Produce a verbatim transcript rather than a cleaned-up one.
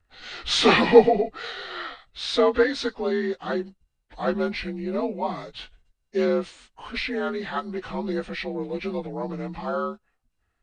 So, so basically, I, I mentioned, you know what? If Christianity hadn't become the official religion of the Roman Empire,